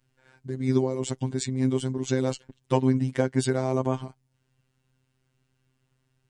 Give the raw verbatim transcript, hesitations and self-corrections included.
Debido a los acontecimientos en Bruselas, todo indica que será a la baja.